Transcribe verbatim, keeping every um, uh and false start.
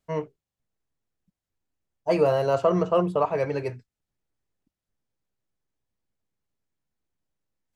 مم. ايوه، انا لا، شرم شرم صراحه جميله جدا.